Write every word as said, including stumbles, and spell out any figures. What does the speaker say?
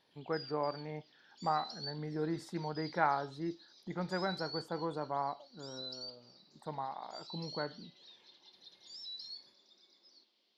cinque giorni, ma nel migliorissimo dei casi, di conseguenza questa cosa va, eh, insomma, comunque